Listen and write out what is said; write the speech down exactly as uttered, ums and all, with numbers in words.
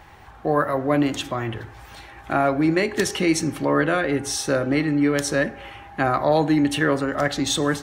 or a one inch binder. Uh, we make this case in Florida. It's uh, made in the U S A. Uh, all the materials are actually sourced